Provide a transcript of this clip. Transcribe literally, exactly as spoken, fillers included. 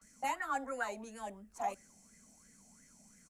แน่นอนรวยมีเงินใช้